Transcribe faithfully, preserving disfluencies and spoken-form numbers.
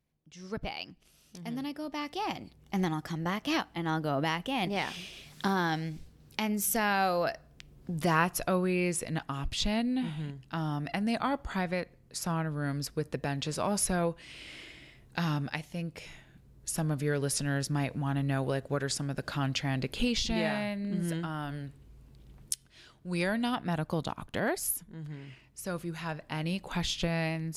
dripping. Mm-hmm. And then I go back in, and then I'll come back out, and I'll go back in. Yeah. Um, and so that's always an option. Mm-hmm. Um, and they are private sauna rooms with the benches. Also, um, I think some of your listeners might want to know, like, what are some of the contraindications? Yeah. Mm-hmm. Um, we are not medical doctors. Mm-hmm. So if you have any questions